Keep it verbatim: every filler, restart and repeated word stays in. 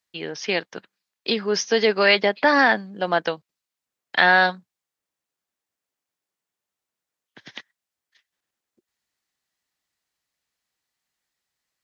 ¿cierto? Y justo llegó ella, tan, lo mató. Ah,